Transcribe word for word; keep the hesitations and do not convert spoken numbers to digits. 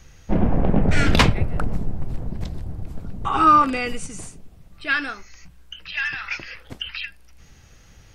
Oh man, this is Jono.